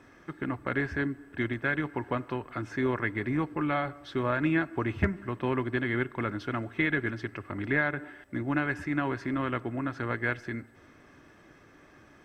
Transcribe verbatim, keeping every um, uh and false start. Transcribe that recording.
que nos parecen prioritarios por cuanto han sido requeridos por la ciudadanía, por ejemplo, todo lo que tiene que ver con la atención a mujeres, violencia intrafamiliar. Ninguna vecina o vecino de la comuna se va a quedar sin